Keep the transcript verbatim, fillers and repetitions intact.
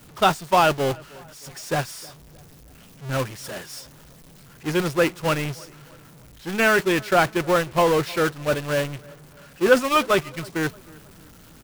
classifiable success. No, he says. He's in his late twenties, generically attractive, wearing polo shirt and wedding ring. He doesn't look like a conspiracy